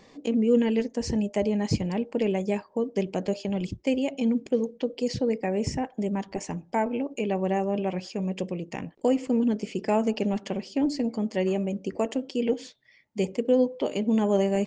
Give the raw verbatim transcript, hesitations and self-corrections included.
envió una alerta sanitaria nacional por el hallazgo del patógeno Listeria en un producto queso de cabeza de marca San Pablo, elaborado en la región metropolitana. Hoy fuimos notificados de que en nuestra región se encontrarían veinticuatro kilos de este producto en una bodega